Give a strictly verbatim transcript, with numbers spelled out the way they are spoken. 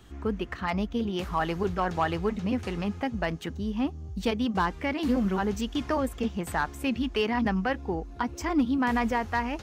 को दिखाने के लिए हॉलीवुड और बॉलीवुड में फिल्में तक बन चुकी हैं। यदि बात करें न्यूमरोलॉजी की तो उसके हिसाब से भी तेरह नंबर को अच्छा नहीं माना जाता है।